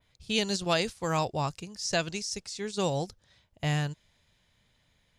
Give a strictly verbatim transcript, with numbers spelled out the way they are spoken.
He and his wife were out walking, seventy-six years old, and